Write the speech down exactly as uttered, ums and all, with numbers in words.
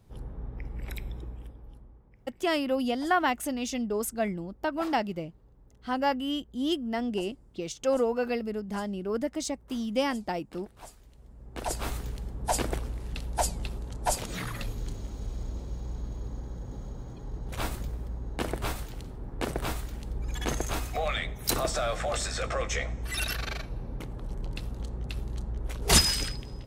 ಅಗತ್ಯ ಇರೋ ಎಲ್ಲ ವ್ಯಾಕ್ಸಿನೇಷನ್ ಡೋಸ್‌ಗಳ್ನೂ ತಗೊಂಡಾಗಿದೆ. ಹಾಗಾಗಿ ಈಗ್ ನಂಗೆ ಎಷ್ಟೋ ರೋಗಗಳ್ ವಿರುದ್ಧ ನಿರೋಧಕ ಶಕ್ತಿ ಇದೆ ಅಂತಾಯ್ತು. Warning, hostile forces approaching.